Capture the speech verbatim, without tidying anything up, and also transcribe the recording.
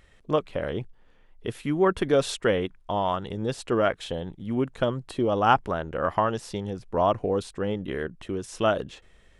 Look, Harry, if you were to go straight on in this direction, you would come to a Laplander harnessing his broad-horsed reindeer to his sledge.